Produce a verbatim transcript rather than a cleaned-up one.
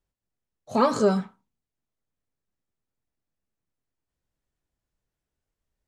黄河。